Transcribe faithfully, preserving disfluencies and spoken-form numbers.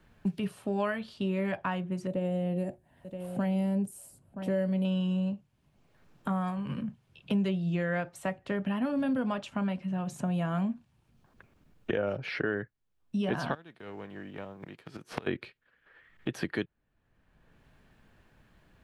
Before here, I visited France, Germany, um, in the Europe sector, but I don't remember much from it because I was so young. Yeah, sure. It's Yeah. hard to go when you're young because it's like it's a good